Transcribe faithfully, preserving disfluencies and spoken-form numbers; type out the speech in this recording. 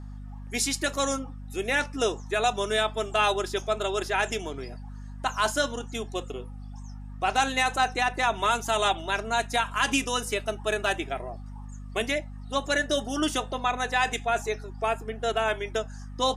विशिष्ट करून जुन्यातलं ज्याला म्हणूया आपण दहा वर्ष पंधरा वर्ष आधी म्हणूया, तर असं मृत्यूपत्र बदलण्याचा त्या त्या माणसाला मरणाच्या आधी दोन सेकंद पर्यंत अधिकार राहतो. म्हणजे जोपर्यंत तो बोलू शकतो मरणाच्या आधी पाच एक पाच मिनिटं दहा मिनिटं तो